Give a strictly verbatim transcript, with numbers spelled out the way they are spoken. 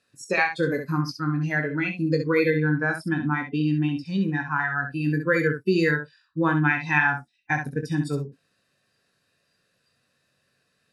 stature that comes from inherited ranking, the greater your investment might be in maintaining that hierarchy, and the greater fear one might have at the potential